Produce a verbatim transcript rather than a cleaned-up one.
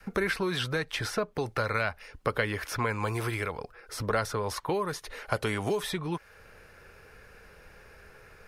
Пришлось ждать часа полтора, пока яхтсмен маневрировал, сбрасывал скорость, а то и вовсе глубоко.